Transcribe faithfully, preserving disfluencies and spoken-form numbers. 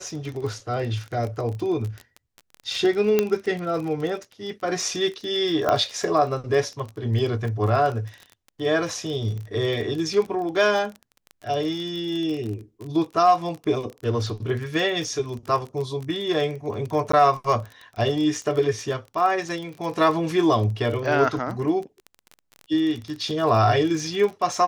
assim, de gostar e de ficar tal tudo, chega num determinado momento que parecia que, acho que, sei lá, na décima primeira temporada, que era assim, é, eles iam para um lugar, aí lutavam pela, pela sobrevivência, lutavam com zumbi, aí enco- encontrava, aí estabelecia a paz, aí encontrava um vilão, que era um outro Aham. grupo que, que tinha lá. Aí eles iam passar